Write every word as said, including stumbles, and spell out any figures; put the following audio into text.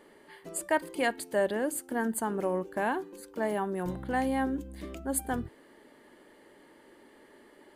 Z kartki A cztery skręcam rolkę, sklejam ją klejem, następnie